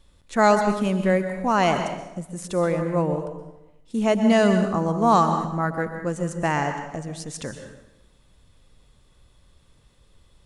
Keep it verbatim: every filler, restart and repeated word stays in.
Charles became very quiet as the story unrolled. He had known all along that Margaret was as bad as her sister.